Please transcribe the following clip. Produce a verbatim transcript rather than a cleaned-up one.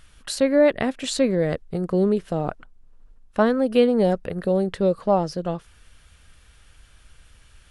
cigarette after cigarette in gloomy thought, finally getting up and going to a closet off